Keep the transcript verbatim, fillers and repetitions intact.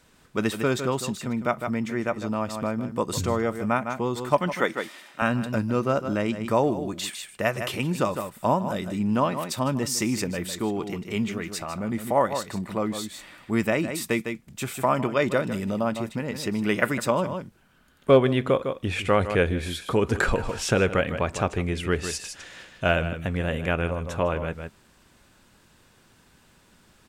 with his first goal since coming back from injury. That was a nice moment. But the story of the match was Coventry and another late goal, which they're the kings of, aren't they? The ninth time this season they've scored in injury time. Only Forest come close with eight. They, they just find a way, don't they, in the ninetieth minute, seemingly every time. Well, when you've got your striker who's scored the goal celebrating by tapping his wrist, um, emulating added on time,